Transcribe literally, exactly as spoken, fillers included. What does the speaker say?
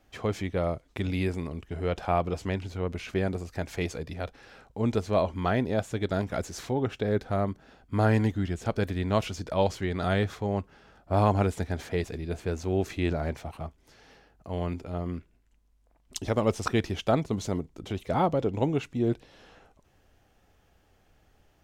ich häufiger gelesen und gehört habe, dass Menschen sich darüber beschweren, dass es kein Face-I D hat. Und das war auch mein erster Gedanke, als sie es vorgestellt haben. Meine Güte, jetzt habt ihr die Notch, das sieht aus wie ein iPhone. Warum hat es denn kein Face-I D? Das wäre so viel einfacher. Und ähm, ich habe dann, als das Gerät hier stand, so ein bisschen damit natürlich gearbeitet und rumgespielt.